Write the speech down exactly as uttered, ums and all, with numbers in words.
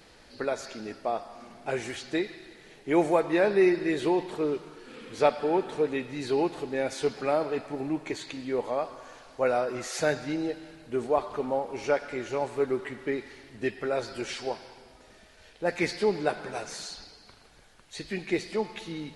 place qui n'est pas ajustée. Et on voit bien les, les autres apôtres, les dix autres, mais à se plaindre. Et pour nous, qu'est-ce qu'il y aura? Voilà, ils s'indignent de voir comment Jacques et Jean veulent occuper des places de choix. La question de la place, c'est une question qui